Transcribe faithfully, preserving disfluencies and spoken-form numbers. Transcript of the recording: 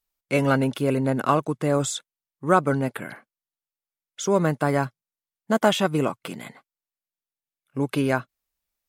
Englanninkielinen alkuteos Rubbernecker. Suomentaja Natasha Vilokkinen. Lukija